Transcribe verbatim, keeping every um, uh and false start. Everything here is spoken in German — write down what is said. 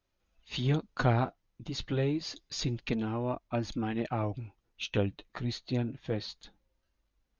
vier K-Displays sind genauer als meine Augen, stellt Christian fest.